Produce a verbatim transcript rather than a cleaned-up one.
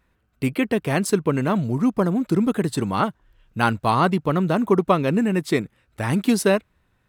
டிக்கெட்ட cancel பண்ணுனா முழு பணமும் திரும்ப கிடைச்சிருமா? நான் பாதி பணம் தான் கொடுப்பாங்கன்னு நினைச்சேன். Thank you sir.